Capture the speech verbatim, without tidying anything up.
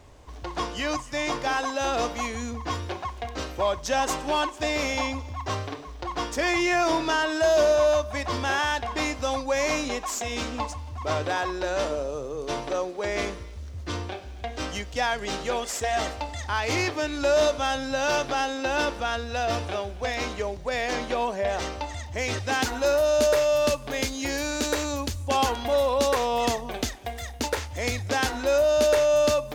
You think I love you for just one thing. To you, my love, it might be the way it seems, but I love the way you carry yourself. I even love, I love, I love, I love the way you wear your hair. Ain't that loving you for more? Ain't that love?